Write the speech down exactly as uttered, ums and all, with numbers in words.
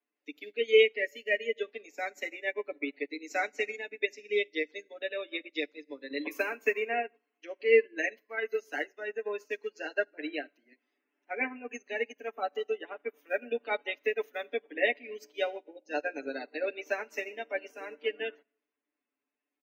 क्योंकि ये एक ऐसी गाड़ी है जो कि निसान सेरीना को कम्पीट करती है। निसान सेरीना भी बेसिकली एक जैपनीज मॉडल है और ये भी जैपनीज मॉडल है। निसान सेरीना जो कि लेंथ वाइज और साइज वाइज है वो इससे कुछ ज्यादा बड़ी आती है। अगर हम लोग इस गाड़ी की तरफ आते हैं तो यहाँ पे फ्रंट लुक आप देखते हैं तो फ्रंट पे ब्लैक यूज किया हुआ बहुत ज्यादा नजर आता है। और निसान सेरीना पाकिस्तान के अंदर